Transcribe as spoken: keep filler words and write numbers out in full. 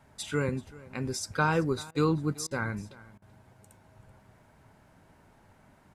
strength, and the sky was filled with sand.